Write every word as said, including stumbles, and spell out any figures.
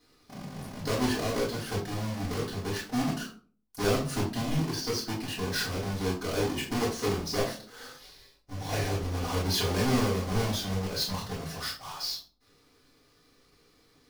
Dadurch arbeitet verbunden die Leute recht gut. Ja, für die ist das wirklich eine Entscheidung sehr geil. Ich bin noch voll im Saft. Naja, wenn man ein halbes Jahr länger oder ein halbes Jahr, es macht dann einfach Spaß.